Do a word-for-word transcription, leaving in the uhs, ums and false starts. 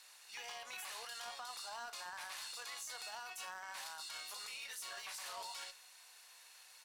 You had me floating up on cloud nine, but it's about time for me to tell you so.